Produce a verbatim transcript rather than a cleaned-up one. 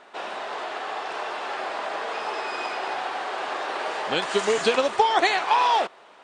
Lindstrom moves into the forehand. Oh!